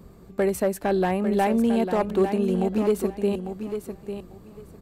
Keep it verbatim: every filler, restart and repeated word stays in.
बड़े साइज का lime lime नहीं है तो आप दो तीन लीमू भी ले सकते हैं लीमू भी ले सकते हैं